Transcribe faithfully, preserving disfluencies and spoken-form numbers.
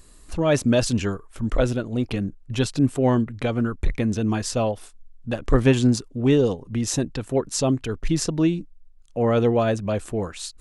Authorized messenger from President Lincoln just informed Governor Pickens and myself that provisions will be sent to Fort Sumter peaceably or otherwise by force.